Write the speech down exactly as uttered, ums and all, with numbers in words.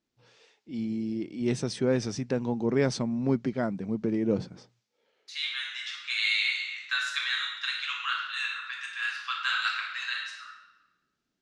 Y, y esas ciudades así tan concurridas son muy picantes, muy peligrosas. Sí, me han dicho que estás caminando tranquilo por las playas, de repente te hace falta la cartera esta.